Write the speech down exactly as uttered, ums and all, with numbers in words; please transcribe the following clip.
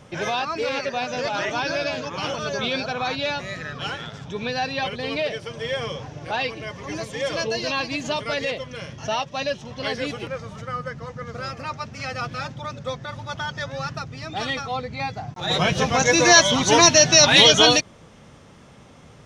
इस बात पीएम करवाइए आप, जिम्मेदारी आप लेंगे भाई। सूचना दी साहब पहले साहब पहले सूचना दी थी, प्रार्थना पत्र दिया जाता है, तुरंत डॉक्टर को बताते, वो आता पीएम। मैंने कॉल किया था, सूचना देते।